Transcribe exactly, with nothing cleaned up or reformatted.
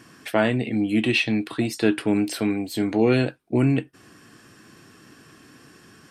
Schwein im jüdischen Priestertum zum Symbol un